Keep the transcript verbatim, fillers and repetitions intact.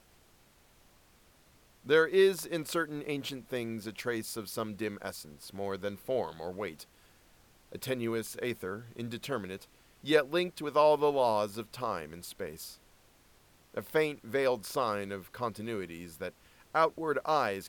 There is in certain ancient things a trace of some dim essence, more than form or weight, a tenuous aether, indeterminate, yet linked with all the laws of time and space. A faint, veiled sign of continuities that outward eyes